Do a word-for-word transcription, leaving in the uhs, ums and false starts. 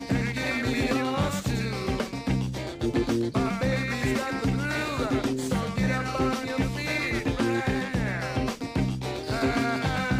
and give me yours too. My baby's got the blues, so get up on your feet right now.